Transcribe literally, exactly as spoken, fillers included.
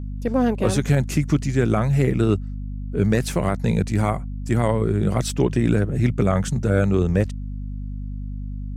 Det må han gerne. Og så kan han kigge på de der langhalede øh, matchforretninger, de har. De har jo en ret stor del af hele balancen, der er noget match.